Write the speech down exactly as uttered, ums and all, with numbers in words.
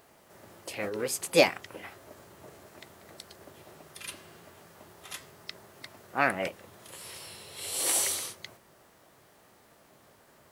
Terrorist down. Alright.